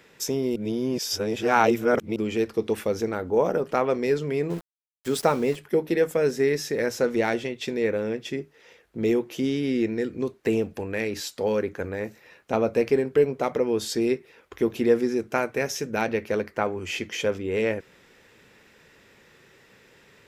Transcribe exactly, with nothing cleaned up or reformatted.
assim, nisso, aí do jeito que eu tô fazendo agora, eu tava mesmo indo justamente porque eu queria fazer esse- essa viagem itinerante meio que ne- no tempo, né, histórica, né? Tava até querendo perguntar pra você, porque eu queria visitar até a cidade, aquela que tava o Chico Xavier.